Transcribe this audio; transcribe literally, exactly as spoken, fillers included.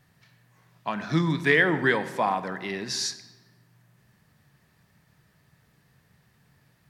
on who their real father is,